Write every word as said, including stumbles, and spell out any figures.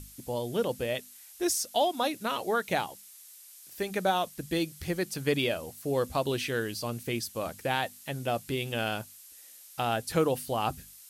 people a little bit, this all might not work out. Think about the big pivot to video for publishers on Facebook. That ended up being a, a total flop.